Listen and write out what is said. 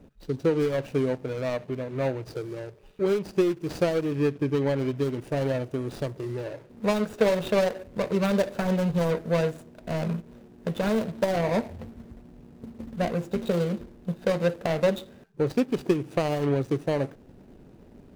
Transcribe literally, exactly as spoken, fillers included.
So until we actually open it up, we don't know what's in there. Wayne State decided that they wanted to dig and find out if there was something there. Long story short, what we wound up finding here was um, a giant barrel that was decayed and filled with garbage. What's interesting found was they found a